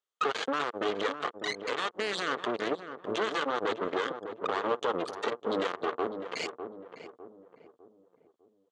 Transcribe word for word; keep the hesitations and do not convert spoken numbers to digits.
Kosmos-Media era déjà imposé deux amendements ouverts pour un montant de sept milliards d'euros.